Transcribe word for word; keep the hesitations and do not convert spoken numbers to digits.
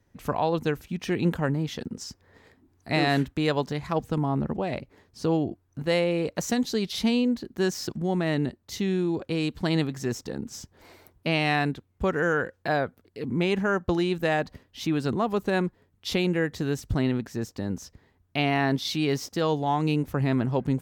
for all of their future incarnations and Oof. be able to help them on their way. So they essentially chained this woman to a plane of existence and put her, uh, made her believe that she was in love with him, chained her to this plane of existence, and she is still longing for him and hoping